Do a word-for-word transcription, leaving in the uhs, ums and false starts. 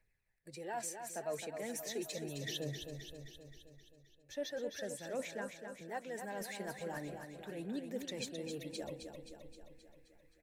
gdzie las stawał się gęstszy i ciemniejszy. Przeszedł przez zarośla i nagle znalazł się na polanie, której nigdy wcześniej nie widział.